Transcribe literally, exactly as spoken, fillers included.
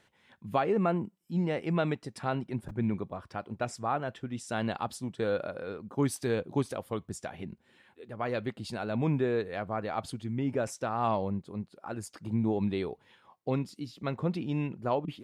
weil man ihn ja immer mit Titanic in Verbindung gebracht hat. Und das war natürlich seine absolute äh, größte, größte Erfolg bis dahin. Der war ja wirklich in aller Munde, er war der absolute Megastar und, und alles ging nur um Leo. Und ich, man konnte ihn, glaube ich,